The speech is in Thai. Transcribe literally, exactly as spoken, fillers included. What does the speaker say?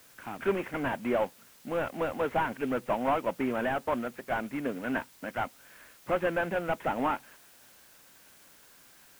คือมีขนาดเดียวเมื่อเมื่อเมื่อสร้างขึ้นมาสองร้อยกว่าปีมาแล้วต้นรัชกาลที่หนึ่งนั่นน่ะนะครับเพราะฉะนั้นท่านรับสั่งว่า